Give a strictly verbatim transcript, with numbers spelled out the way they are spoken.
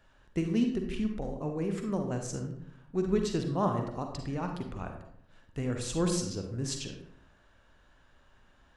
They lead the pupil away from the lesson with which his mind ought to be occupied. They are sources of mischief.